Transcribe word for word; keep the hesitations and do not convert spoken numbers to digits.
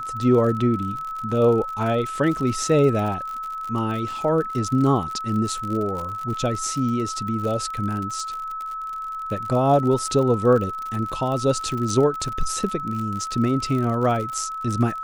to do our duty, though I frankly say that my heart is not in this war, which I see is to be thus commenced, that God will still avert it and cause us to resort to pacific means to maintain our rights, is my